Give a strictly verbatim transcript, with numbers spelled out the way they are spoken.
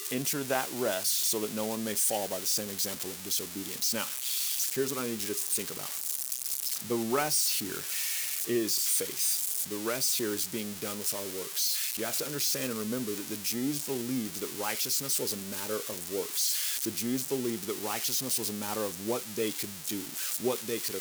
enter that rest so that no one may fall by the same example of disobedience. Now, here's what I need you to think about. The rest here is faith. The rest here is being done with our works. You have to understand and remember that the Jews believed that righteousness was a matter of works. The Jews believed that righteousness was a matter of what they could do, what they could